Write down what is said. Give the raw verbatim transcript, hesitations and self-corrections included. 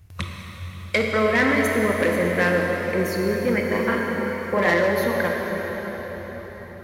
El programa estuvo presentado, en su última etapa, por Alonso Capó.